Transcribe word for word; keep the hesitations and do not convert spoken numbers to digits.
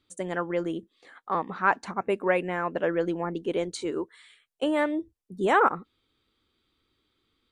on a really um, hot topic right now that I really want to get into. And yeah.